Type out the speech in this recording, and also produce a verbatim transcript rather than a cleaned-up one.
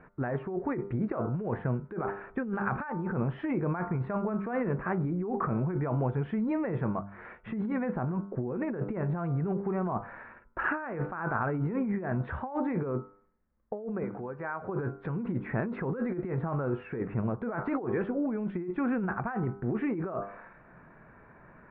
来说会比较的陌生，对吧？就哪怕你可能是一个 marketing 相关专业的人，他也有可能会比较陌生，是因为什么？是因为咱们国内的电商移动互联网太发达了，已经远超这个欧美国家或者整体全球的这个电商的水平了，对吧？这个我觉得是毋庸置疑，就是哪怕你不是一个